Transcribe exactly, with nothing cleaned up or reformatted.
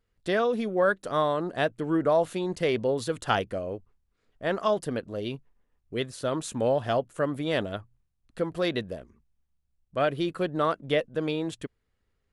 Still, he worked on at the Rudolphine tables of Tycho, and ultimately, with some small help from Vienna, completed them. But he could not get the means to